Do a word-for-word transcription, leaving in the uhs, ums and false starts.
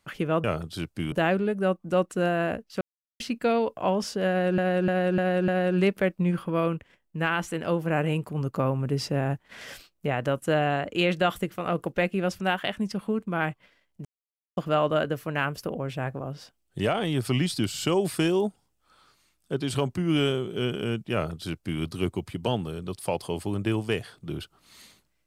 mag je wel ja, het is puur duidelijk dat, dat uh, zowel Mexico als uh, le, le, le, le, Lippert nu gewoon naast en over haar heen konden komen. Dus uh, ja, dat uh, eerst dacht ik van, oh, Kopecky was vandaag echt niet zo goed, maar toch wel de, de voornaamste oorzaak was. Ja, en je verliest dus zoveel. Het is gewoon pure, uh, uh, ja, het is pure druk op je banden. Dat valt gewoon voor een deel weg. Dus.